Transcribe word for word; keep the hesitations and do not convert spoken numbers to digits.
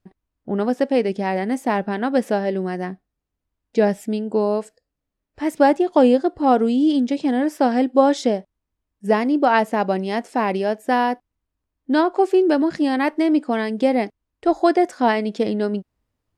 اونا واسه پیدا کردن سرپناه به ساحل اومدن. جاسمین گفت پس باید یه قایق پارویی اینجا کنار ساحل باشه. زنی با عصبانیت فریاد زد ناکوفین به ما خیانت نمی کنن گرن. تو خودت خائنی که اینو میگی.